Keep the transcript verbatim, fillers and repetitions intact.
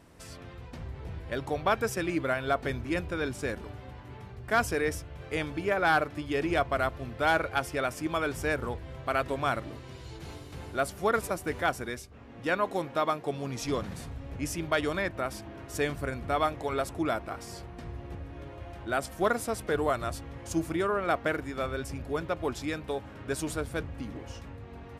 El combate se libra en la pendiente del cerro. Cáceres envía la artillería para apuntar hacia la cima del cerro para tomarlo. Las fuerzas de Cáceres ya no contaban con municiones y sin bayonetas se enfrentaban con las culatas. Las fuerzas peruanas sufrieron la pérdida del cincuenta por ciento de sus efectivos.